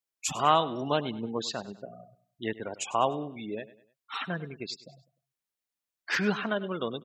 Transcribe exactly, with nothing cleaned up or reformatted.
좌우만 있는 것이 아니다. 얘들아, 좌우 위에 하나님이 계시다. 그 하나님을 너는